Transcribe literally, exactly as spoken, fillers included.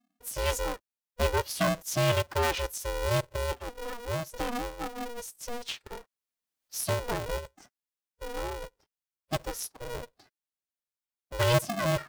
Аутизм и во всем теле, кажется, нет ни одного здорового местечка. Все болит, ноет и тоскует. Пойти на них